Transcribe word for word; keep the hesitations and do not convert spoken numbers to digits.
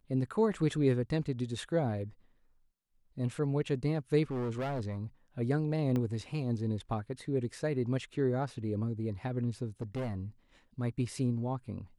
In the court which we have attempted to describe, and from which a damp vapor was rising, a young man with his hands in his pockets, who had excited much curiosity among the inhabitants of the den, might be seen walking.